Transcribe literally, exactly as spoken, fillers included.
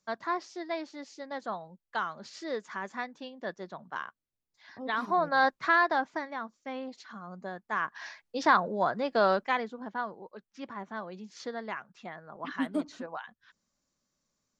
呃，它是类似是那种港式茶餐厅的这种吧。然后 OK，呢，它的分量非常的大。你想，我那个咖喱猪排饭，我我鸡排饭我已经吃了两天了，我还没吃完。